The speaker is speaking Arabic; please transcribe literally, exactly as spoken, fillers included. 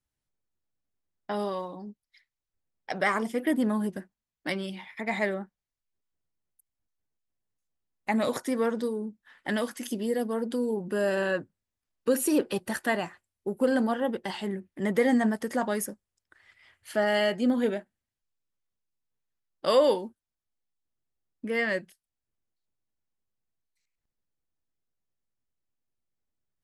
اه، بقى على فكرة دي موهبة، يعني حاجة حلوة. انا اختي برضو، انا اختي كبيرة برضو ب... بصي هي بتخترع، وكل مرة بيبقى حلو، نادرا لما تطلع بايظة، فدي موهبة. اوه، جامد.